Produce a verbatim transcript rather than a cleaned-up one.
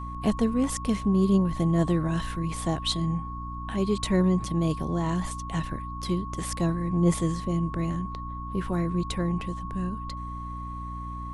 At the risk of meeting with another rough reception, I determined to make a last effort to discover Missus Van Brandt before I returned to the boat.